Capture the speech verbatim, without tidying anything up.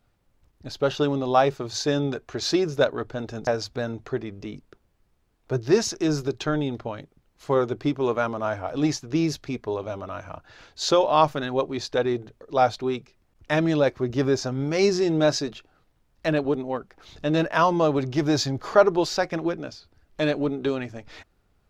especially when the life of sin that precedes that repentance has been pretty deep. But this is the turning point for the people of Ammonihah, at least these people of Ammonihah. So often in what we studied last week, Amulek would give this amazing message and it wouldn't work. And then Alma would give this incredible second witness and it wouldn't do anything.